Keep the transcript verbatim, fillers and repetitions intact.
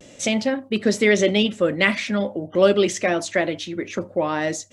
centre because there is a need for a national or globally scaled strategy which requires